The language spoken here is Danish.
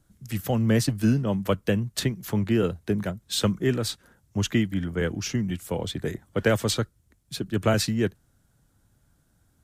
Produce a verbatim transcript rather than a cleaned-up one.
Vi får en masse viden om, hvordan ting fungerede dengang, som ellers måske ville være usynligt for os i dag. Og derfor så, så jeg plejer at sige, at